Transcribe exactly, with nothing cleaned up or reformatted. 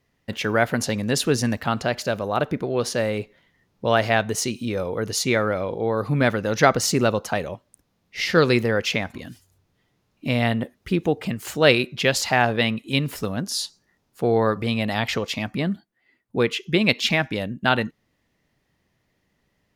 that you're referencing, and this was in the context of a lot of people will say, well, I have the C E O or the C R O or whomever, they'll drop a C-level title. Surely they're a champion. And people conflate just having influence for being an actual champion, which being a champion, not an